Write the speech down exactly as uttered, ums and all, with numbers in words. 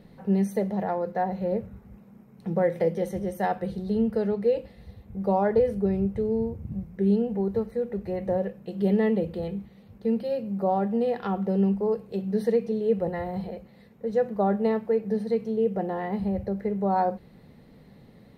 अपने से भरा होता है, बट जैसे जैसे आप हीलिंग करोगे, God is going to bring both of you together again and again, क्योंकि गॉड ने आप दोनों को एक दूसरे के लिए बनाया है। तो जब गॉड ने आपको एक दूसरे के लिए बनाया है तो फिर वो आप